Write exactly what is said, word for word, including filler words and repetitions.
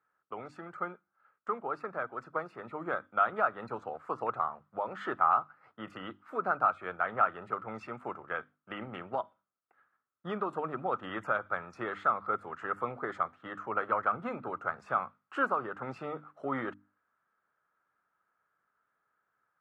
龙兴春、中国现代国际关系研究院南亚研究所副所长王世达以及复旦大学南亚研究中心副主任林明旺。印度总理莫迪在本届上合组织峰会上提出了要让印度转向制造业中心，呼吁